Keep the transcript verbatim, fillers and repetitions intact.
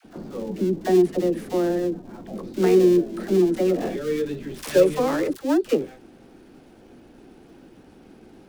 be benefited for mining criminal data. So far, it's working.